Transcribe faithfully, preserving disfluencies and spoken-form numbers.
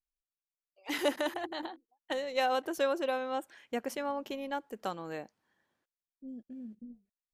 いや、私も調べます。屋久島も気になってたので。うんうんうん。